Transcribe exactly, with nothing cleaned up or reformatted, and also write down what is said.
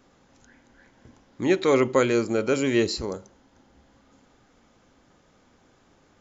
мне тоже полезное даже весело